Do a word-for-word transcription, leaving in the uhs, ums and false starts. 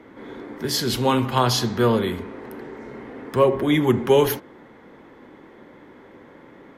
This is one possibility, but we would both